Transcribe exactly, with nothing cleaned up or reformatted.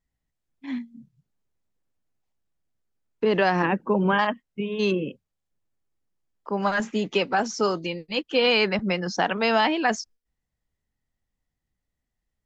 Pero ajá, ¿cómo así? ¿Cómo así? ¿Qué pasó? Tiene que desmenuzarme más el asunto.